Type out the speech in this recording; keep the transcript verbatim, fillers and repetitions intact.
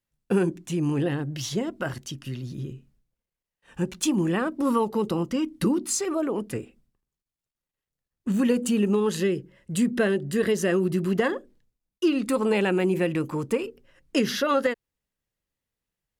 Un petit moulin bien particulier. Un petit moulin pouvant contenter toutes ses volontés. Voulait-il manger du pain, du raisin ou du boudin? Il tournait la manivelle de côté et chantait.